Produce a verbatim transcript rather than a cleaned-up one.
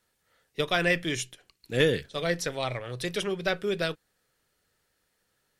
Jokainen ei pysty. Ei. Se on itse varma. Mutta sitten jos minun pitää pyytää